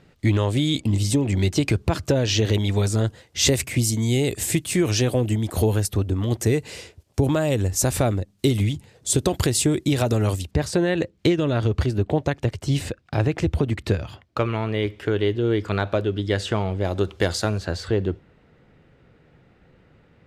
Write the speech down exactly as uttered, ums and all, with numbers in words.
Une envie, une vision du métier que partage Jérémy Voisin, chef cuisinier, futur gérant du micro-resto de Montet. Pour Maëlle, sa femme et lui, ce temps précieux ira dans leur vie personnelle et dans la reprise de contact actif avec les producteurs. Comme on n'est que les deux et qu'on n'a pas d'obligation envers d'autres personnes, ça serait de